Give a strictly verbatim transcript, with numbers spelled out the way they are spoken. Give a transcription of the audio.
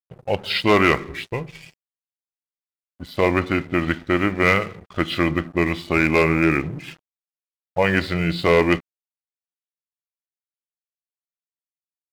atışlar yapmışlar. İsabet ettirdikleri ve kaçırdıkları sayılar verilmiş. Hangisinin isabet